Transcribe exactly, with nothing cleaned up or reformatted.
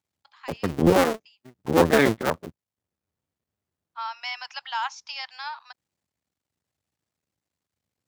High Goa थी। गोवा गए हो क्या आप? हाँ, मैं मतलब लास्ट ईयर ना